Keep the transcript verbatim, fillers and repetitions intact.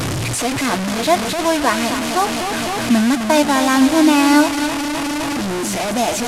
sẽ cảm thấy rất vui và hạnh phúc. Mình bắt tay vào làm thế nào? Mình sẽ để cho